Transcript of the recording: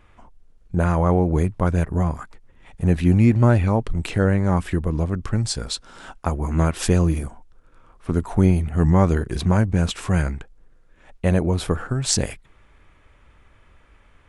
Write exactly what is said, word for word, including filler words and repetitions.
Now I will wait by that rock, and if you need my help in carrying off your beloved princess, I will not fail you. For the queen, her mother, is my best friend, and it was for her sake